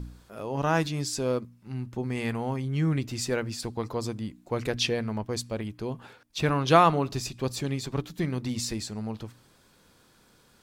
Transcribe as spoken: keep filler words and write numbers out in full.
Origins un po' meno, in Unity si era visto qualcosa di qualche accenno ma poi è sparito. C'erano già molte situazioni, soprattutto in Odyssey sono molto